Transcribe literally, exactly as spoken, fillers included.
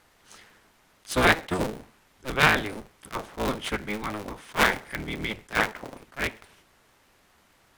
So at two, the value of whole should be one over five, and we make that whole, right?